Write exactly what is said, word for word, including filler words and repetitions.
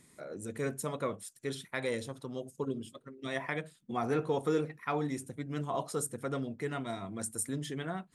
ذاكره سمكه ما بتفتكرش حاجه، هي شافت الموقف كله مش فاكره منه اي حاجه، ومع ذلك هو فضل يحاول يستفيد منها اقصى استفاده ممكنه، ما ما استسلمش منها.